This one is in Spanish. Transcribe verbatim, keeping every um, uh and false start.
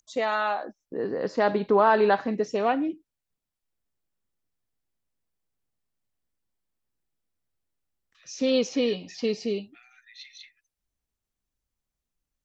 sea, sea habitual y la gente se bañe? Sí, sí, sí, sí.